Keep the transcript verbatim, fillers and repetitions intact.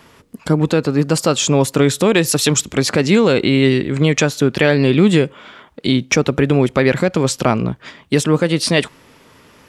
Как будто это достаточно острая история со всем, что происходило, и в ней участвуют реальные люди, и что-то придумывать поверх этого странно. Если вы хотите снять